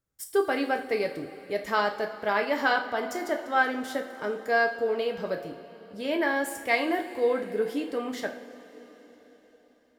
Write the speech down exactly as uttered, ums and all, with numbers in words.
स्तु परिवर्तयतु, यथा तत् प्रायः पञ्चचत्वारिंशत् अङ्क कोणे भवति, येन स्कैनर् कोड् गृहीतुं शक्